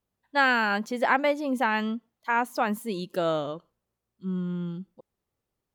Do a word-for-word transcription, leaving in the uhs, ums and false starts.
那其实安倍晋三他算是一个嗯